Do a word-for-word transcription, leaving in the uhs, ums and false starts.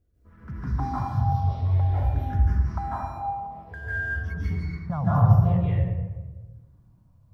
下午三点。